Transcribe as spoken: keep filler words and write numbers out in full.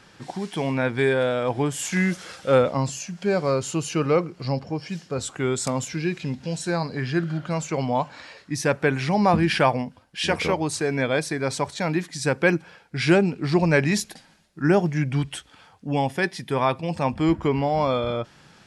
Écoute, on avait euh, reçu euh, un super euh, sociologue, j'en profite parce que c'est un sujet qui me concerne et j'ai le bouquin sur moi. Il s'appelle Jean-Marie Charon, chercheur D'accord. au C N R S, et il a sorti un livre qui s'appelle « Jeunes journalistes, l'heure du doute », où en fait il te raconte un peu comment... Euh,